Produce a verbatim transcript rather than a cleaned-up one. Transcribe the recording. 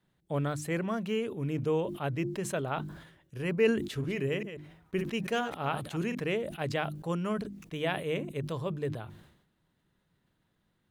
ᱚᱱᱟ ᱥᱮᱨᱢᱟ ᱜᱮ ᱩᱱᱤ ᱫᱚ ᱟᱫᱤᱛᱛᱚ ᱥᱟᱞᱟᱜ ᱨᱮᱵᱮᱞ ᱪᱷᱩᱵᱤᱨᱮ ᱯᱨᱤᱛᱤᱠᱟ ᱟᱜ ᱪᱩᱨᱤᱛ ᱨᱮ ᱟᱡᱟᱜ ᱠᱚᱱᱱᱚᱲ ᱛᱮᱭᱟᱜ ᱮ ᱮᱛᱚᱦᱚᱵ ᱞᱮᱫᱟ ᱾